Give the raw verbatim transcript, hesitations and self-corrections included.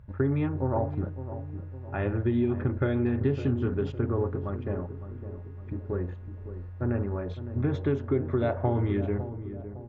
Premium or Ultimate. I have a video comparing the additions of Vista. Go look at my channel, if you please. But anyways, Vista is good for that home user.